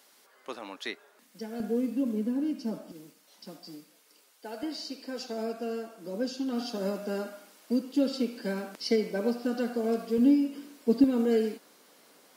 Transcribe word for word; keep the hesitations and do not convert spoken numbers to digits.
প্রধানমন্ত্রী যারা দরিদ্র মেধাবী ছাত্র ছাত্রী তাদের শিক্ষা সহায়তা, গবেষণা সহায়তা, উচ্চ শিক্ষা সেই ব্যবস্থাটা করার জন্যই প্রথমে আমরা এই